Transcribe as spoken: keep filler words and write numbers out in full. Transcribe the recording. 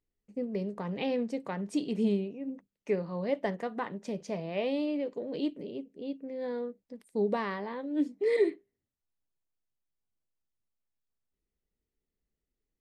Nhưng đến quán em chứ quán chị thì kiểu hầu hết toàn các bạn trẻ trẻ ấy, cũng ít ít ít ờ, phú bà lắm.